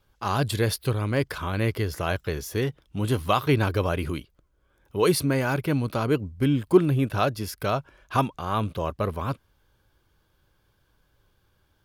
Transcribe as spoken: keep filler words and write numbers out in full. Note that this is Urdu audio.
آج ریستوراں میں کھانے کے ذائقے سے مجھے واقعی ناگواری ہوئی۔ وہ اس معیار کے مطابق بالکل نہیں تھا جس کا ہم عام طور پر وہاں